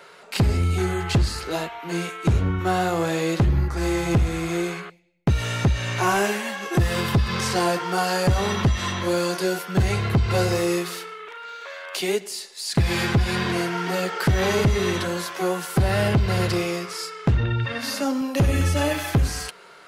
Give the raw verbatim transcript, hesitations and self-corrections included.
Can't you just let me eat my weight in glee? I live inside my own world of make-believe. Kids screaming in their cradles, profanities. Some days I feel